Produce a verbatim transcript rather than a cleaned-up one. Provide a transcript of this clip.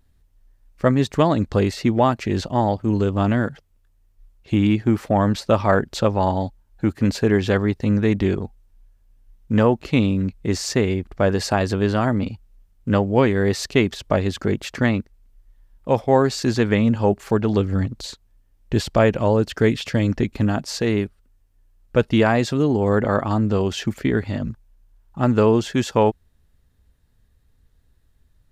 From his dwelling place he watches all who live on earth. He who forms the hearts of all who considers everything they do. No king is saved by the size of his army. No warrior escapes by his great strength. A horse is a vain hope for deliverance. Despite all its great strength, it cannot save. But the eyes of the Lord are on those who fear him, on those whose hope